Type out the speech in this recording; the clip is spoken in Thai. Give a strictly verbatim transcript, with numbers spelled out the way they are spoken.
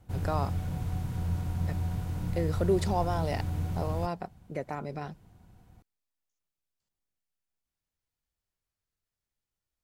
แล้วก็แบบเออเขาดูชอบมากเลยอะเราก็ว่าแบบเดี๋ยวตามไปบ้าง